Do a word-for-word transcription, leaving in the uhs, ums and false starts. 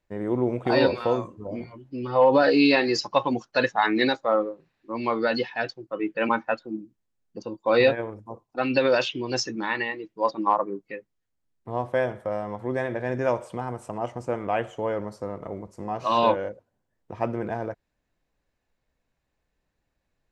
يعني بيقولوا ممكن يقولوا ايوه، الفاظ. ما ما هو بقى ايه يعني ثقافه مختلفه عننا، فهم بيبقى دي حياتهم فبيتكلموا عن حياتهم بتلقائيه. ايوه بالظبط. الكلام ده مبيبقاش مناسب معانا يعني في الوطن العربي وكده. اه فعلا، فالمفروض يعني الاغاني دي لو تسمعها ما تسمعهاش مثلا لعيل صغير مثلا، او ما تسمعهاش اه. آه، لحد من اهلك.